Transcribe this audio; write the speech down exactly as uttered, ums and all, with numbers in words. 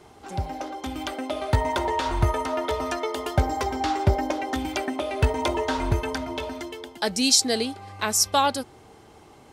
Additionally, as part of